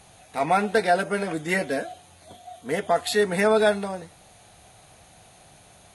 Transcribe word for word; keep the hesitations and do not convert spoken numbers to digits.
Tamanta ගැලපෙන විදිහට මේ පක්ෂය මෙහෙව ගන්නවනේ.